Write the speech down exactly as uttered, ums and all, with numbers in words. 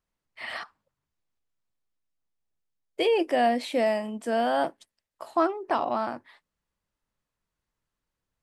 这个选择荒岛啊，